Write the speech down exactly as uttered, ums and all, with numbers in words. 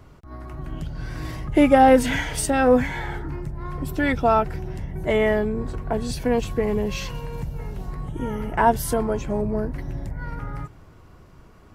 Hey guys, so it's three o'clock and I just finished Spanish. Yeah, I have so much homework.